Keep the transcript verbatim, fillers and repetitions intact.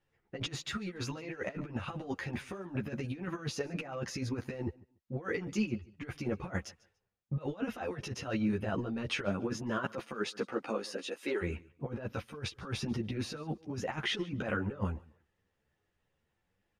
And just two years later, Edwin Hubble confirmed that the universe and the galaxies within were indeed drifting apart. But what if I were to tell you that Lemaitre was not the first to propose such a theory, or that the first person to do so was actually better known?